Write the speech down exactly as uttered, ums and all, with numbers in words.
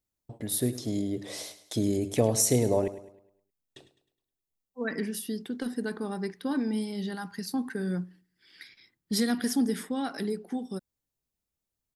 ceux qui, qui, qui enseignent dans les... Ouais, je suis tout à fait d'accord avec toi, mais j'ai l'impression que j'ai l'impression des fois les cours